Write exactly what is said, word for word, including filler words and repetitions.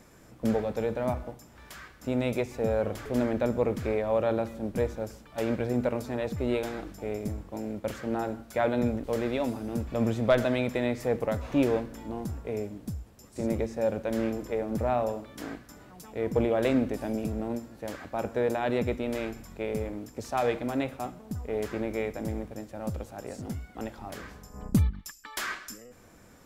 convocatoria de trabajo tiene que ser fundamental porque ahora las empresas, hay empresas internacionales que llegan eh, con personal que hablan el doble idioma, ¿no? Lo principal también tiene que ser proactivo, ¿no? Eh, tiene que ser también eh, honrado, ¿no? eh, polivalente también, ¿no? O sea, aparte del área que, tiene, que, que sabe, que maneja, eh, tiene que también diferenciar a otras áreas, ¿no? Manejables.